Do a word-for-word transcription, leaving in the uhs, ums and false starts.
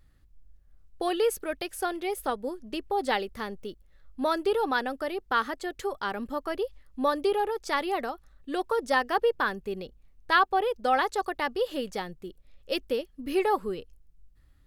Police ପ୍ରୋଟେକ୍ସନ୍‌ରେ ସବୁ ଦୀପ ଜାଳିଥାନ୍ତି । ମନ୍ଦିରମାନଙ୍କରେ ପାହାଚଠୁ ଆରମ୍ଭ କରି ମନ୍ଦିରର ଚାରିଆଡ଼ ଲୋକ ଜାଗା ବି ପାଆନ୍ତିନି, ତା'ପରେ ଦଳାଚକଟା ବି ହେଇଯାନ୍ତି, ଏତେ ଭିଡ଼ ହୁଏ ।